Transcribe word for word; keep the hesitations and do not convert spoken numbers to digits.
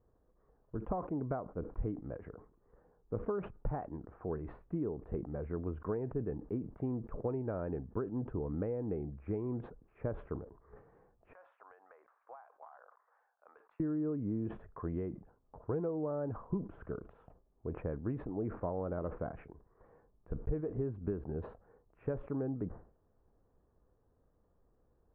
We're talking about the tape measure. The first patent for a steel tape measure was granted in eighteen twenty-nine in Britain to a man named James Chesterman. Chesterman made flat wire, a material used to create crinoline hoop skirts, which had recently fallen out of fashion. To pivot his business, Chesterman began